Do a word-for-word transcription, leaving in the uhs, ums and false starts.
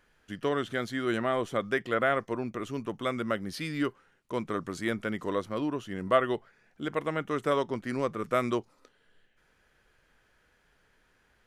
Opositores que han sido llamados a declarar por un presunto plan de magnicidio contra el presidente Nicolás Maduro. Sin embargo, el Departamento de Estado continúa tratando